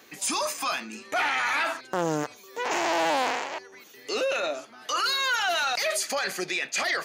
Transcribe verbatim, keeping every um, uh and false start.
Too funny. Ugh. Ugh. It's fun for the entire